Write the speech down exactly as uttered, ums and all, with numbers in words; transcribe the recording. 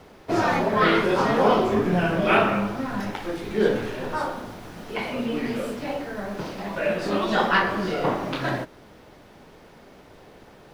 Good. Oh, yeah, you need to take her over. No, I can do it.